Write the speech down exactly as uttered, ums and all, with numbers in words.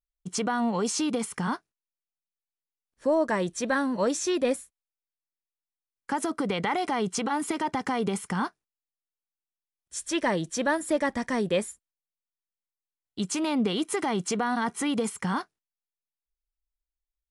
一番おいしいですか？フォーが一番おいしいです。家族で誰が一番背が高いですか？父が一番背が高いです。一年でいつが一番暑いですか？